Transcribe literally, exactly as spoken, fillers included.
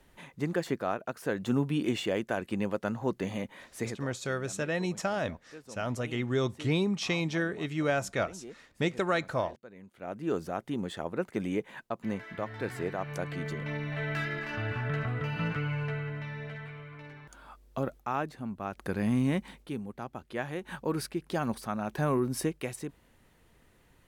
जिनका शिकार अक्सर जनूबी एशियाई तारकीन वतन होते हैं। Customer service at any time. Sounds like a real game changer if you ask us. Make the right call. पर इंफरादी और ज़ाती मशावरत के लिए अपने डॉक्टर से राब्ता कीजिए। और आज हम बात कर रहे हैं कि मोटापा क्या है और उसके क्या नुकसानात हैं और उनसे कैसे